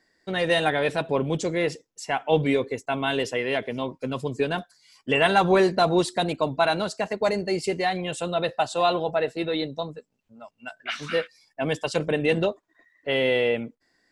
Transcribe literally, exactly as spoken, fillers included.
una idea en la cabeza, por mucho que sea obvio que está mal esa idea, que no, que no funciona, le dan la vuelta, buscan y comparan. No, es que hace cuarenta y siete años una vez pasó algo parecido y entonces... No, la gente ya me está sorprendiendo. Eh,